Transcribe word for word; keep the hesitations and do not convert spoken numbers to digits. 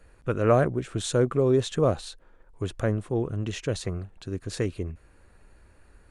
but the light which was so glorious to us was painful and distressing to the Kosekin.